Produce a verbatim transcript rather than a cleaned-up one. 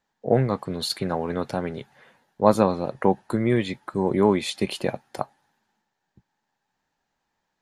音楽の好きな俺のために、わざわざロックミュージックを用意してきてあった。